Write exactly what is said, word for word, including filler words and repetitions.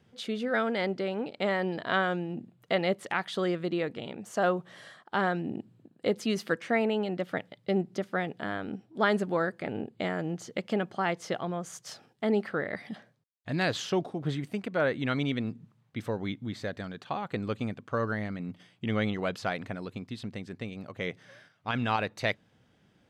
Choose your own ending, and um, and it's actually a video game. So um, it's used for training in different in different um, lines of work, and and it can apply to almost any career. And that is so cool, because you think about it, you know, I mean, even before we, we sat down to talk and looking at the program and, you know, going on your website and kind of looking through some things and thinking, okay, I'm not a tech